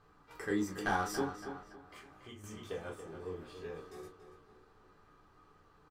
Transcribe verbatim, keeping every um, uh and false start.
Crazy Castle. Crazy Castle. Oh shit.